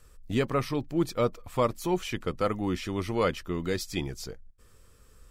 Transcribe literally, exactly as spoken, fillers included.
Я прошел путь от фарцовщика, торгующего жвачкой у гостиницы,